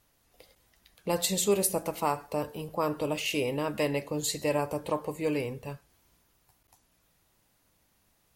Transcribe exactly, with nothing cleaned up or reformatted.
La censura è stata fatta in quanto la scena venne considerata troppo violenta.